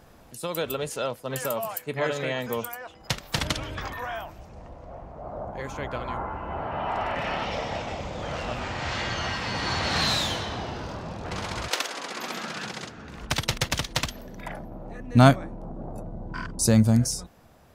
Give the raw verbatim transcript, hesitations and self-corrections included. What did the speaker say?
It's all good. Let me self. Let me self. Keep holding the angle. Airstrike down you. No. Seeing things.